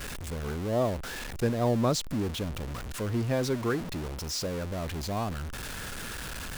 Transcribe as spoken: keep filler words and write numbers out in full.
Very well. Then L must be a gentleman, for he has a great deal to say about his honor.